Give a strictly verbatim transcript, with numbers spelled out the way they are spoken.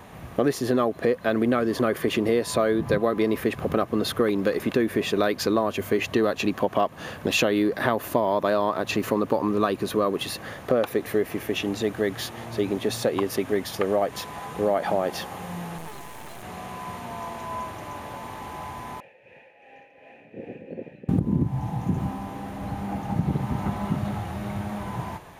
Now this is an old pit and we know there's no fish in here, so there won't be any fish popping up on the screen, but if you do fish the lakes, the larger fish do actually pop up, and I'll show you how far they are actually from the bottom of the lake as well, which is perfect for if you're fishing zig rigs, so you can just set your zig rigs to the right, the right height.